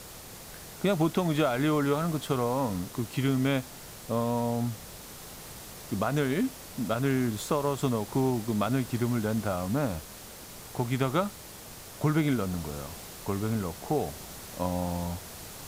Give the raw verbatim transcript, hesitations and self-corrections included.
그냥 보통 이제 알리오 올리오 하는 것처럼 그 기름에 어, 그 마늘 마늘 썰어서 넣고 그 마늘 기름을 낸 다음에 거기다가 골뱅이를 넣는 거예요. 골뱅이를 넣고 어,